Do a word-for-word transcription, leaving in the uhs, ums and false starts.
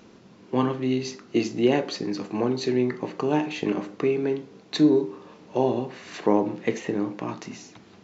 One of these is the absence of monitoring of collection of payment to or from external parties.